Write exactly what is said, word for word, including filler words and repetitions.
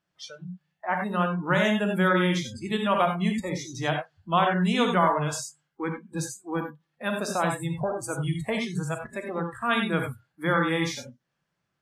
acting on random variations. He didn't know about mutations yet. Modern neo-Darwinists would, this, would emphasize the importance of mutations as a particular kind of variation.